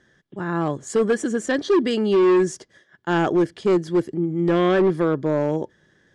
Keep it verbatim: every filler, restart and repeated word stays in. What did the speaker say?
Wow. So this is essentially being used uh, with kids with nonverbal